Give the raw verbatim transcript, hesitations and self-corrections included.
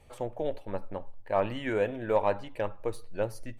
sont contre maintenant, car l'I E N leur a dit qu'un poste d'instituteur